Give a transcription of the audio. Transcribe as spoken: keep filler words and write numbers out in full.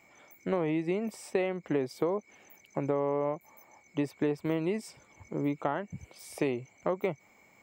No, he's in same place, so the displacement is we can't say. Okay.